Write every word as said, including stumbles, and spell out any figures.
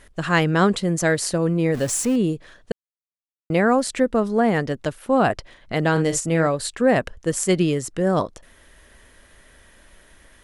The high mountains are so near the sea, the narrow strip of land at the foot, and on this narrow strip the city is built.